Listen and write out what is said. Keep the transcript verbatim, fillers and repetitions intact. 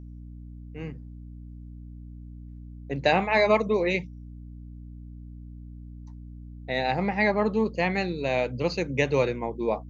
مم. انت اهم حاجه برضو ايه؟ آه، اهم حاجه برضو تعمل آه، دراسه جدوى للموضوع.